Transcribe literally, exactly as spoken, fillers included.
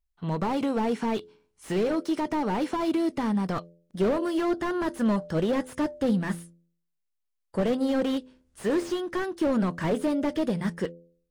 モバイル Wi-Fi、据え置き型 Wi-Fi ルーターなど、業務用端末も取り扱っています。これにより、通信環境の改善だけでなく、